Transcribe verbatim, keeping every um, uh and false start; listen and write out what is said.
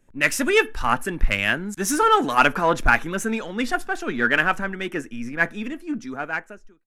Next up, we have pots and pans. This is on a lot of college packing lists, and the only chef special you're gonna have time to make is Easy Mac, even if you do have access to